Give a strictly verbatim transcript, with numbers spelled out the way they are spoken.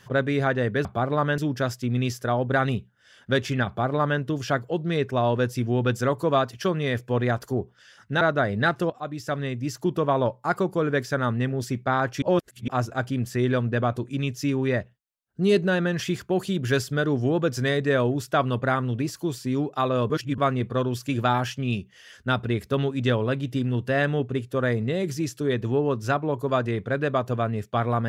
prebiehať aj bez parlamentu účasti ministra obrany. Väčšina parlamentu však odmietla o veci vôbec rokovať, čo nie je v poriadku. Narada je na to, aby sa v nej diskutovalo, akokoľvek sa nám nemusí páčiť a s akým cieľom debatu iniciuje. Nie je najmenších pochýb, že Smeru vôbec nejde o ústavnoprávnu diskusiu, ale o vyžívanie proruských vášní. Napriek tomu ide o legitímnu tému, pri ktorej neexistuje dôvod zablokovať jej predebatovanie v parlamente.